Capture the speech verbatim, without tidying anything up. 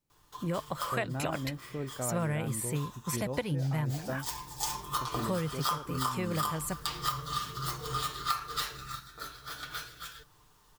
Ja, självklart, svarar Izzy och släpper in vännerna. Corey tycker att det är kul att hälsa på.